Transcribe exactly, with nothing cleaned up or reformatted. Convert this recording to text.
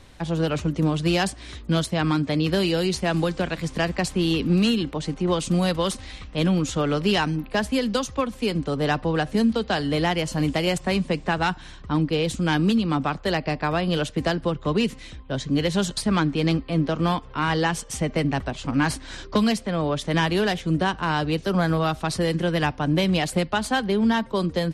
casos de los últimos días no se han mantenido y hoy se han vuelto a registrar casi mil positivos nuevos en un solo día. Casi el dos por ciento de la población total del área sanitaria está infectada, aunque es una mínima parte la que acaba en el hospital por COVID. Los ingresos se mantienen en torno a las setenta personas. Con este nuevo escenario, la Xunta ha abierto una nueva fase dentro de la pandemia. Se pasa de una contención